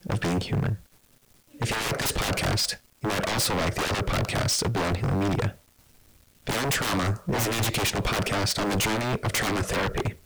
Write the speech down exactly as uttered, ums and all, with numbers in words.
of being human. If you like this podcast, you might also like the other podcasts of Beyond Healing Media. Beyond Trauma is an educational podcast on the journey of trauma therapy.